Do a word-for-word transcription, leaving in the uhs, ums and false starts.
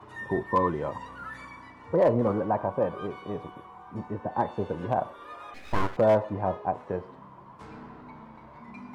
portfolio. But yeah, you know, like I said, it, it's, it's the access that you have. So first, you have access